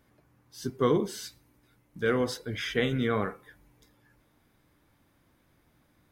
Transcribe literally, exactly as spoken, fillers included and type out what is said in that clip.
Suppose there was a Shane York.